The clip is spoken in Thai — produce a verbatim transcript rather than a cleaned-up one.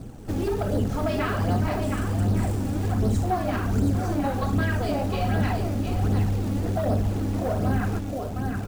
ที่คนอื่นเข้าไปด่าแล้วแบบตัวช่วยอ่ะคืองงมากๆเลยแกนั่นแหละแกนั่นแหละโกรธโกรธมากโกรธมาก